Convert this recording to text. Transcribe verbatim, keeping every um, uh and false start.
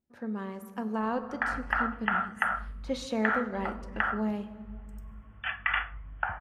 Compromise allowed the two companies to share the right of way.